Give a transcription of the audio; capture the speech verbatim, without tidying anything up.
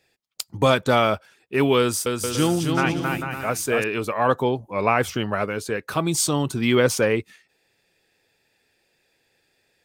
But uh, it was uh, June ninth. I said it was an article, a live stream rather. It said coming soon to the U S A.